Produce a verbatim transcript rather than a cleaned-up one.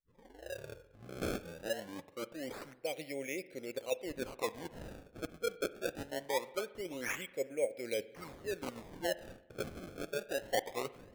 aussi bariolé que le drapeau d'escalier de moments d'anthologie comme lors de la dixième émission